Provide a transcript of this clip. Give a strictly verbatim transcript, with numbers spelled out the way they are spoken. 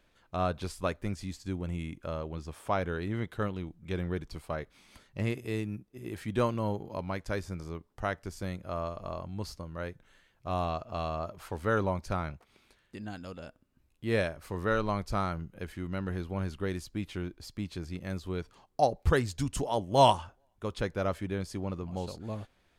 uh, just like things he used to do when he uh, was a fighter, even currently getting ready to fight. And, he, and if you don't know, uh, Mike Tyson is a practicing uh, uh, Muslim, right? Uh, uh, for a very long time. Did not know that. Yeah, for a very long time. If you remember his one of his greatest speeches, speeches, he ends with "All praise due to Allah." Go check that out if you didn't see one of the most